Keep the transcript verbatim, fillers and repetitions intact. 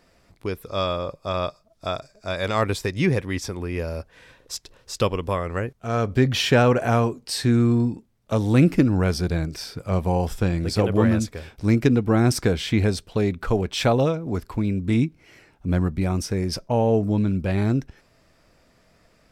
with uh, uh, uh, uh, an artist that you had recently uh, st- stumbled upon, right? A uh, big shout out to a Lincoln resident of all things. Lincoln, a Nebraska. Woman, Lincoln, Nebraska. She has played Coachella with Queen Bee, a member of Beyonce's all-woman band.